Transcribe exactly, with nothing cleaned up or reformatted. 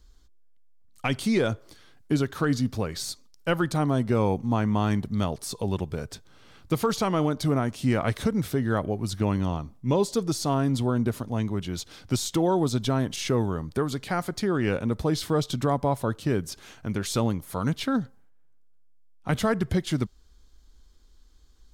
IKEA is a crazy place. Every time I go, my mind melts a little bit. The first time I went to an IKEA, I couldn't figure out what was going on. Most of the signs were in different languages. The store was a giant showroom. There was a cafeteria and a place for us to drop off our kids. And they're selling furniture? I tried to picture the